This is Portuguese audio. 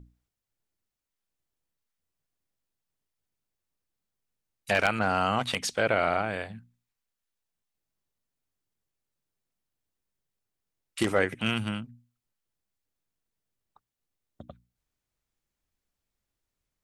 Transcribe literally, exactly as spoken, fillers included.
Era não, tinha que esperar, é. Que vai. Uhum.